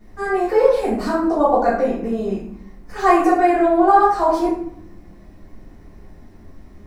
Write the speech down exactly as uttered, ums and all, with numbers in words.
อันนี้ก็ยังเห็นทำตัวปกติดีใครจะไปรู้ล่ะว่าเขาคิด